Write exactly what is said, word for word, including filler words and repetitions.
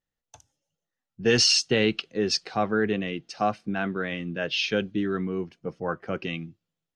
This steak is covered in a tough membrane that should be removed before cooking.